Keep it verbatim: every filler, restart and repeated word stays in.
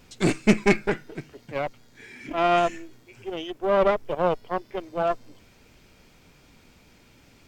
Yeah. Um, you know, you brought up the whole pumpkin walk.